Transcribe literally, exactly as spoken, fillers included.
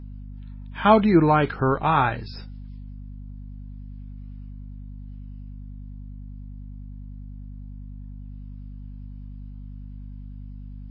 How do you like her eyes?